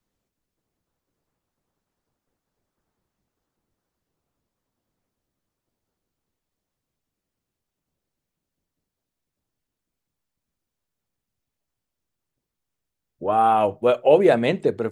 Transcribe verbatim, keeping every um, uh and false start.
Wow, obviamente